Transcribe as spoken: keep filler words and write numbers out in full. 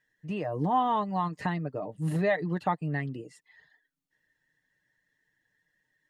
idea, long, long time ago. Very, we're talking nineties.